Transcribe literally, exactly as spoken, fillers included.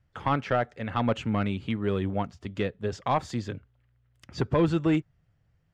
contract and how much money he really wants to get this offseason. Supposedly,